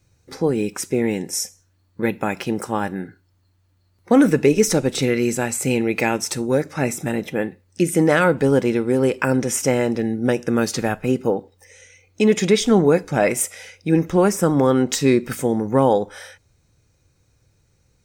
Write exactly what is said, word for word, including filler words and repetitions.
Employee experience, read by Kim Clyden. One of the biggest opportunities I see in regards to workplace management is in our ability to really understand and make the most of our people. In a traditional workplace, you employ someone to perform a role.